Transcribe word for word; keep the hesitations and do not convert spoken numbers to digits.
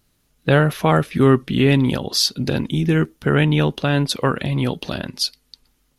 There are far fewer biennials than either perennial plants or annual plants.